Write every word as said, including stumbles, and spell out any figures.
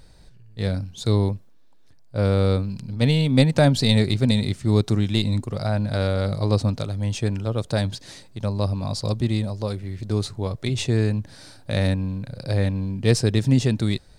Yeah, so um, many many times in, even in, if you were to relate in Quran, uh, Allah subhanahu wa taala mentioned a lot of times in Allah ma'as sabirin, Allah with those who are patient, and and there's a definition to it.